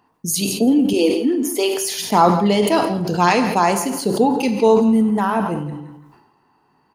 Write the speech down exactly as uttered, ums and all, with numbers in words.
Sie umgeben sechs Staubblätter und drei weiße zurückgebogene Narben.